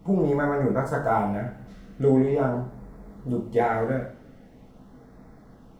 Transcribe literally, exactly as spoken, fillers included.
พรุ่งนี้มันมันอยู่ราชการนะรู้หรือยังหยุดยาวด้วย